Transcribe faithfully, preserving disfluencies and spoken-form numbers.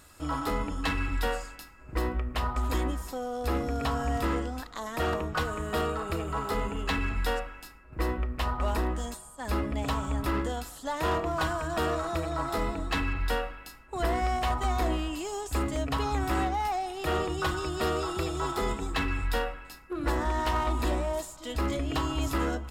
twenty-four little hours brought the sun and the flowers where there used to be rain. My yesterdays were